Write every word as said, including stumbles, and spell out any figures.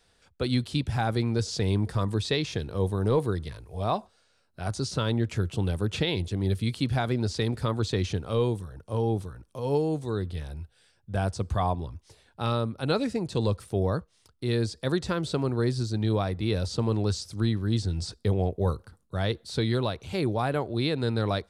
but you keep having the same conversation over and over again. Well, that's a sign your church will never change. I mean, if you keep having the same conversation over and over and over again, that's a problem. Um, another thing to look for is every time someone raises a new idea, someone lists three reasons it won't work, right? So you're like, hey, why don't we? And then they're like,